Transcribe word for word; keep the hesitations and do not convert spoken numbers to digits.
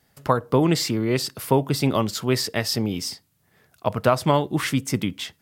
Part bonus series focusing on Swiss S M Es. Aber das mal auf Schweizerdeutsch.